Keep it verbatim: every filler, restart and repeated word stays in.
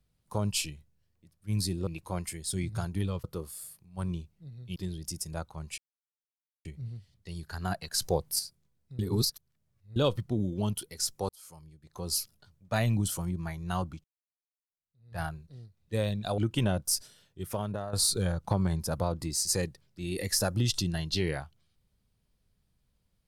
country, it brings a lot in the country. So you mm-hmm. can do a lot of money mm-hmm. in things with it in that country. Mm-hmm. Then you cannot export. Mm-hmm. A lot of people will want to export from you because buying goods from you might now be mm-hmm. done. Mm-hmm. Then I was looking at a founder's uh, comment about this. He said they established in Nigeria